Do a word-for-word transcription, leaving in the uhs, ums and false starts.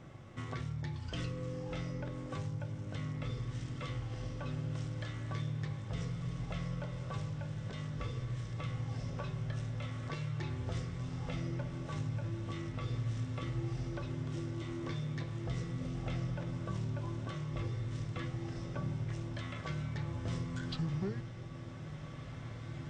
To make